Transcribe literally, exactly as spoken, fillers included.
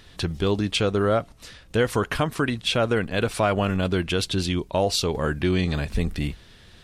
to build each other up. Therefore, comfort each other and edify one another just as you also are doing. And I think the